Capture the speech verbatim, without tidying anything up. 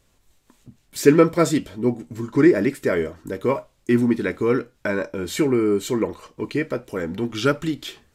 c'est le même principe. Donc, vous le collez à l'extérieur, d'accord? Et vous mettez la colle à, euh, sur le sur l'encre, ok? Pas de problème. Donc, j'applique